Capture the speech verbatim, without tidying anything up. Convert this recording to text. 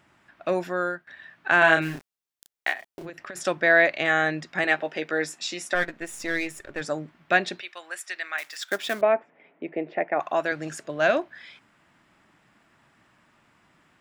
over um, with Crystal Barrett and Pineapple Papers. She started this series. There's a bunch of people listed in my description box. You can check out all their links below.